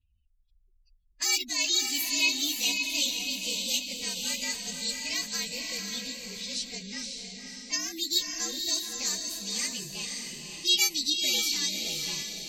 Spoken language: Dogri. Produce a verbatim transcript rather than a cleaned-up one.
हर बारी जिसलै भी वेबसाइट दी जेह्ड़ियां किताबां दा अगेतरा आर्डर करने दी कोशिश करना तां मिगी आउट ऑफ स्टॉक सनेहा मिलदा है, जेह्ड़ा मिगी परेशान करदा है।